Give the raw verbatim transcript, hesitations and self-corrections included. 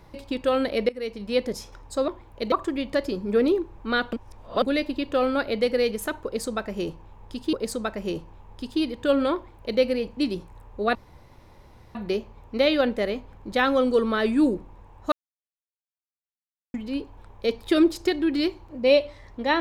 ki tolno e degré ji jeetati so e waktuji tati joni ma gule kiki tolno e degré ji sappo e subaka he kiki e subaka he kiki tolno e degré ji ɗiɗi wadde nde yontere jangol ngol ma yu e comci teddude de nga